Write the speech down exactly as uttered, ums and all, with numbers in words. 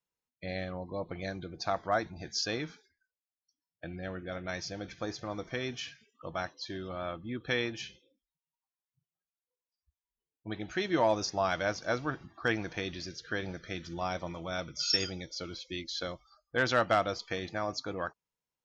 And we'll go up again to the top right and hit save. And there we've got a nice image placement on the page. Go back to uh, view page. We can preview all this live. As, as we're creating the pages, it's creating the page live on the web. It's saving it, so to speak. So there's our About Us page. Now let's go to our